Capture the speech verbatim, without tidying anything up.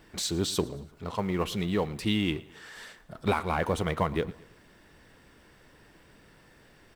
ซื้อสูงแล้วก็มีรสนิยมที่หลากหลายกว่าสมัยก่อนเยอะ